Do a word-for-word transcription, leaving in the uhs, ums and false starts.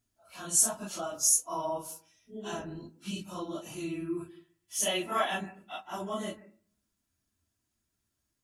kind of supper clubs of um, people who say, right, I'm, I want to